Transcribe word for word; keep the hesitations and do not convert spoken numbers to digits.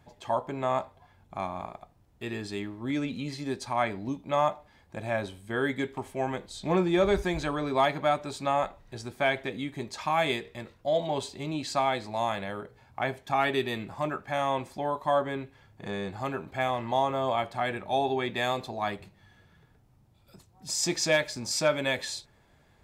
tarpon knot. Uh, it is a really easy to tie loop knot that has very good performance. One of the other things I really like about this knot is the fact that you can tie it in almost any size line. I, I've tied it in one hundred pound fluorocarbon and one hundred pound mono. I've tied it all the way down to like six X and seven X.